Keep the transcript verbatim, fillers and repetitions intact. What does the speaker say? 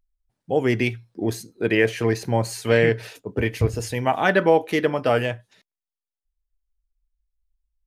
O vidi, us, riješili smo sve, popričali sa svima, ajde Boki, idemo dalje.